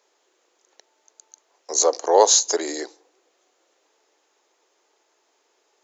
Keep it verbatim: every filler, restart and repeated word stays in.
запрос три